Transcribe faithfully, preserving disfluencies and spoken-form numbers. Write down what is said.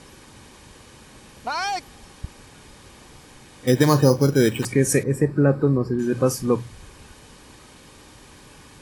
Es demasiado fuerte, de hecho es que ese, ese plato, no sé si sepas lo